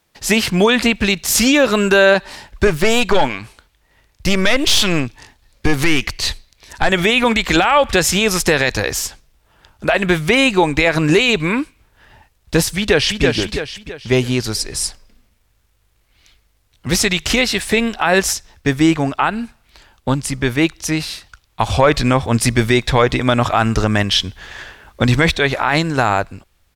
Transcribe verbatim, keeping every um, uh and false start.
sich multiplizierende Bewegung, die Menschen bewegt. Eine Bewegung, die glaubt, dass Jesus der Retter ist. Und eine Bewegung, deren Leben das widerspiegelt, wer Jesus ist. Und wisst ihr, die Kirche fing als Bewegung an und sie bewegt sich auch heute noch und sie bewegt heute immer noch andere Menschen. Und ich möchte euch einladen,